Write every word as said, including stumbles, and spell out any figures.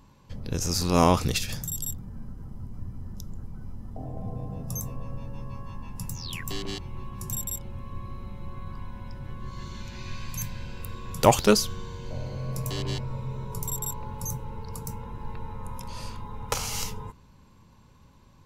Das ist wohl auch nicht. Doch das?